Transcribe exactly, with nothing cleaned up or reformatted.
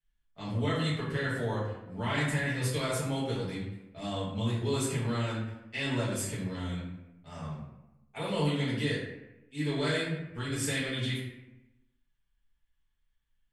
Um, whoever you prepare for, Ryan Tannehill still has some mobility. Uh, Malik Willis can run, and Levis can run. Um, I don't know who you're going to get. Either way, bring the same energy.